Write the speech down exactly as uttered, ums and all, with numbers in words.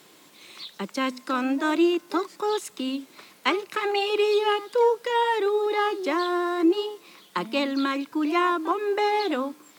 Achat kondori tokoski, alcamiria tu carura yani, aquel malcuya bombero,